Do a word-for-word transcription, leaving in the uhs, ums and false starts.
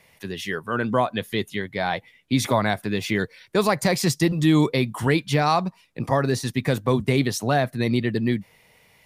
for this year. Vernon Broughton, a fifth-year guy, he's gone after this year. Feels like Texas didn't do a great job, and part of this is because Bo Davis left, and they needed a new